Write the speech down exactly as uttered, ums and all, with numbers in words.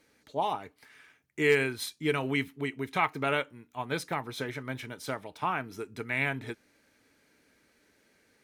apply is, you know, we've we, we've talked about it on this conversation, mentioned it several times, that demand has